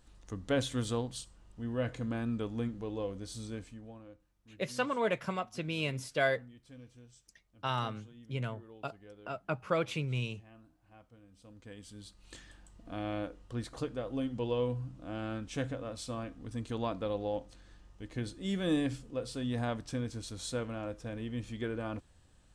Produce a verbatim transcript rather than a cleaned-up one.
For best results, we recommend a link below. This is if you want to. If someone were to come up to me and start, um, you know, uh, uh, approaching me, can happen in some cases. Uh, please click that link below and check out that site. We think you'll like that a lot, because even if, let's say, you have a tinnitus of seven out of ten, even if you get it down